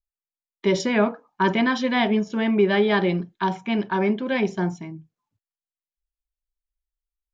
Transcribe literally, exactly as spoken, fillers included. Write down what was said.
Teseok Atenasera egin zuen bidaiaren azken abentura izan zen.